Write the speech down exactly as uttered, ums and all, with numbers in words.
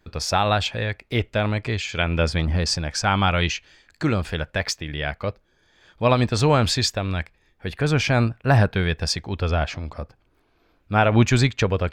a szálláshelyek, éttermek és rendezvényhelyszínek számára is különféle textíliákat, valamint az o em Systemnek, hogy közösen lehetővé teszik utazásunkat. Mára búcsúzik Csabota